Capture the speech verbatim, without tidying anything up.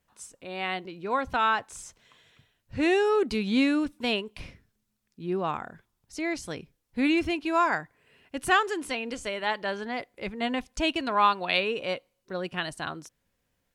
and your thoughts. Who do you think you are? Seriously, who do you think you are? It sounds insane to say that, doesn't it? If, and if taken the wrong way, it really kind of sounds